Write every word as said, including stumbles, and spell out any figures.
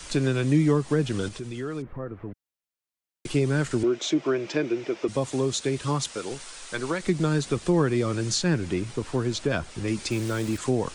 in a New York regiment in the early part of the war. He became afterward superintendent of the Buffalo State Hospital and a recognized authority on insanity before his death in eighteen ninety-four.